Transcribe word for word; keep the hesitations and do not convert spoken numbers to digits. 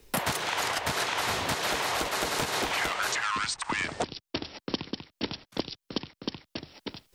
Counter-terrorists win.